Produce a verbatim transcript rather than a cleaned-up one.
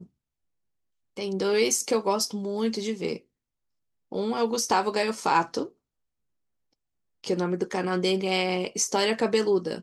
Tem dois que eu gosto muito de ver. Um é o Gustavo Gaiofato, que o nome do canal dele é História Cabeluda.